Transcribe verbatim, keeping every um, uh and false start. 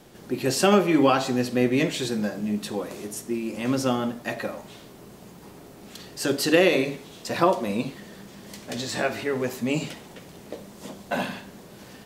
because some of you watching this may be interested in that new toy. It's the Amazon Echo. So today, to help me, I just have here with me